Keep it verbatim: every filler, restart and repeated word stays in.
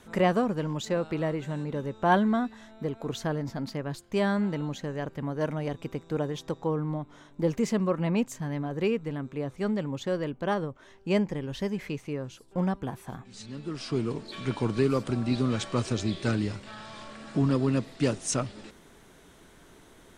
creador del Museo Pilar y Joan Miró de Palma, del Cursal en San Sebastián, del Museo de Arte Moderno y Arquitectura de Estocolmo, del Thyssen-Bornemisza de Madrid, de la ampliación del Museo del Prado y entre los edificios una plaza. Diseñando el suelo recordé lo aprendido en las plazas de Italia, una buena piazza